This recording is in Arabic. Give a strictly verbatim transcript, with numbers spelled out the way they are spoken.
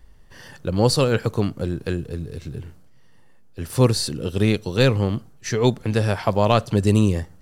لما وصلوا إلى الحكم ال ال ال ال الفرس الإغريق وغيرهم شعوب عندها حضارات مدنية